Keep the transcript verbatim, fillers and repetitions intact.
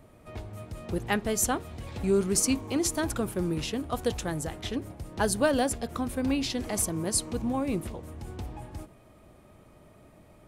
With M-Pesa, you will receive instant confirmation of the transaction as well as a confirmation S M S with more info.